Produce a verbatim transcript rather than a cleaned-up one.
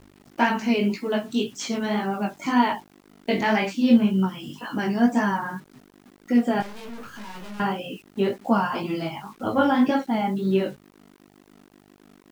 ตาม trend ธุรกิจใช่ไหมว่าแบบถ้าเป็นอะไรที่ใหม่ๆค่ะมันก็จะก็จะเรียกลูกค้าได้เยอะกว่าอยู่แล้วแล้วก็ร้านกาแฟมีเยอะ